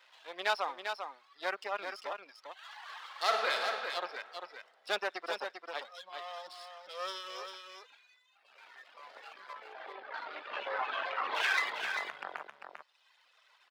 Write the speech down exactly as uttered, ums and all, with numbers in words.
え皆さん皆さんやる気あるんですか？あるんですか？あるぜあるぜあるぜ。ちゃんとやってください。ちゃんとやってください。はい。はい